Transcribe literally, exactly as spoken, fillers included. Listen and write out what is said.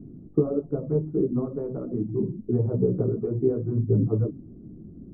So our capex is not that an issue. We have the capability of doing ten thousand